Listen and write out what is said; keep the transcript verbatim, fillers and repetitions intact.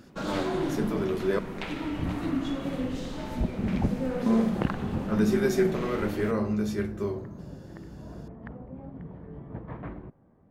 Desierto de los Leones. Al decir desierto no me refiero a un desierto